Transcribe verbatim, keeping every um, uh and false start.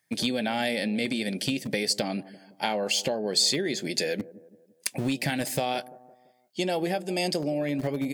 you and I, and maybe even Keith, based on our Star Wars series we did, we kind of thought, you know, we have The Mandalorian probably